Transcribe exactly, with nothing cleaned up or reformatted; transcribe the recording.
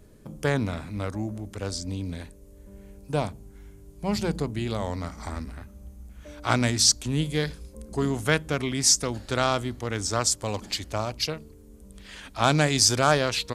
Pena na rubu praznine. Da, možda je to bila ona Ana. Ana iz knjige koju vetar lista u travi pored zaspalog čitača. Ana iz raja što